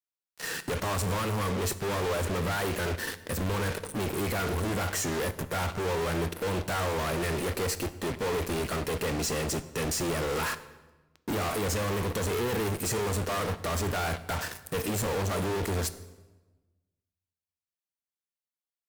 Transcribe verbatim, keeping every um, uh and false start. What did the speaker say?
Ja taas vanhoimmissa puolueissa mä väitän, että monet niin ikään kuin hyväksyy, että tämä puolue nyt on tällainen ja keskittyy politiikan tekemiseen sitten siellä. Ja, ja se on niin kuin tosi eri, silloin se tarkoittaa sitä, että, että iso osa julkisesta